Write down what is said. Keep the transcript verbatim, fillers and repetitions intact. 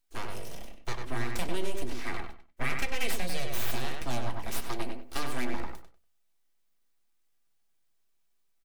But Rocket Money can help. Rocket Money says you exactly what they're spending every month.